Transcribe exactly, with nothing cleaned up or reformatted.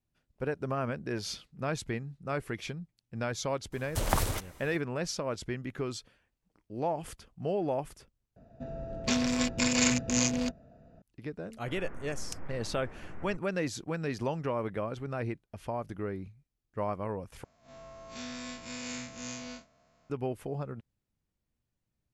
But at the moment, there's no spin, no friction, and no side spin either. Yeah. And even less side spin because loft, more loft. You get that? I get it, yes. Yeah, so when when these when these long driver guys, when they hit a five degree driver or a th- the ball four hundred